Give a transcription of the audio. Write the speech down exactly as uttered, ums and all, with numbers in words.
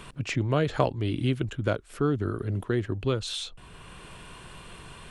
but you might help me even to that further and greater bliss.